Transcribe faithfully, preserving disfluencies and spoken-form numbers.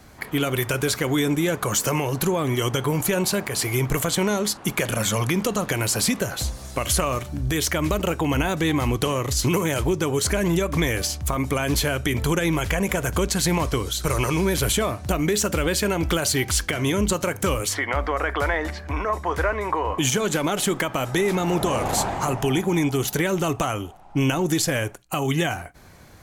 I la veritat és que avui en dia costa molt trobar un lloc de confiança que siguin professionals i que et resolguin tot el que necessites. Per sort, des que em van recomanar B M Motors, no he hagut de buscar enlloc més. Fan planxa, pintura i mecànica de cotxes i motos. Però no només això, també s'atreveixen amb clàssics, camions o tractors. Si no t'ho arreglen ells, no podrà ningú. Jo ja marxo cap a B M Motors, al polígon industrial del Pal. nau disset, a Ullà.